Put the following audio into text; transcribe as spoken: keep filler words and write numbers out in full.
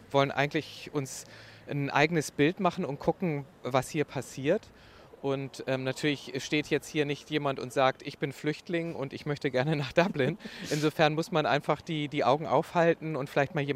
Wir wollen eigentlich uns ein eigenes Bild machen und gucken, was hier passiert. Und ähm, natürlich steht jetzt hier nicht jemand und sagt, ich bin Flüchtling und ich möchte gerne nach Dublin. Insofern muss man einfach die, die Augen aufhalten und vielleicht mal jemanden